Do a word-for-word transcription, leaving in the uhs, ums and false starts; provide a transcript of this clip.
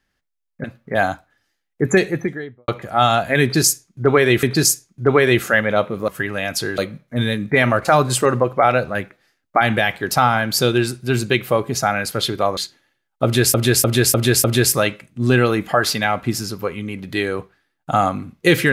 Yeah, it's a it's a great book, uh, and it just the way they it just the way they frame it up of like freelancers, like, and then Dan Martell just wrote a book about it, like buying back your time. So there's there's a big focus on it, especially with all this of just of just of just of just of just like literally parsing out pieces of what you need to do um, if you're